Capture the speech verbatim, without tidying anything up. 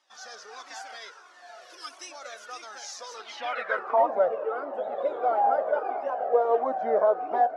He says, look at me. What another solid shot he got caught with. Well, would you have bet